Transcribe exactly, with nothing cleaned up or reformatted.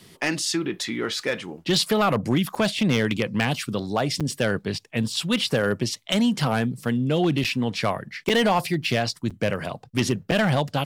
and suited to your schedule. Just fill out a brief questionnaire to get matched with a licensed therapist and switch therapists anytime for no additional charge. Get it off your chest with BetterHelp. Visit better help dot